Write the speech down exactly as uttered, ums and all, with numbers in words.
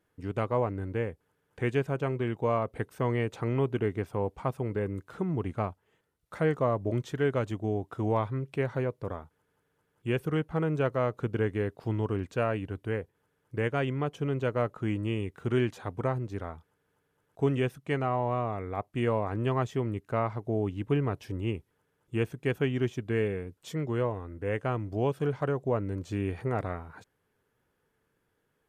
유다가 왔는데 대제사장들과 백성의 장로들에게서 파송된 큰 무리가 칼과 몽치를 가지고 그와 함께 하였더라. 예수를 파는 자가 그들에게 군호를 짜 이르되 내가 입맞추는 자가 그이니 그를 잡으라 한지라. 곧 예수께 나와 랍비여 안녕하시옵니까 하고 입을 맞추니 예수께서 이르시되 친구여 내가 무엇을 하려고 왔는지 행하라.